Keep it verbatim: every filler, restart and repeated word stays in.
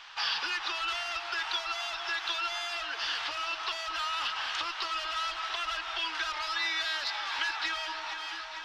De Colón, de Colón, de Colón. Frontona, Frontona, lámpara, el Pulga Rodríguez. Metió un